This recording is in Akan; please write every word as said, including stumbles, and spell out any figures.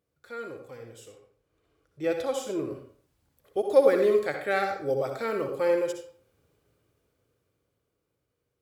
Kano kwan no so. Deɛ ɛtɔ so no, wokɔ w'anim kakra wɔ Bakano kwan no so.